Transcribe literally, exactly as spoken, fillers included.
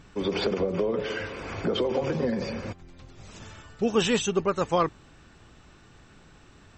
os observadores da sua conveniência. O registro da plataforma